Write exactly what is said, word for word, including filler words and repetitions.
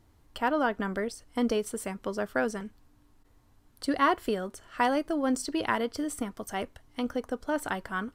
catalog numbers, and dates the samples are frozen. To add fields, highlight the ones to be added to the sample type and click the plus icon